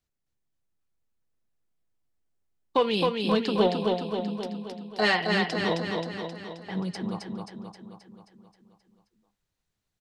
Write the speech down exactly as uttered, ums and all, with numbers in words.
Comi, Comi, muito bom, muito bom, muito bom, muito bom. É, muito bom, bom, bom, bom. É muito bom, muito bom, muito bom.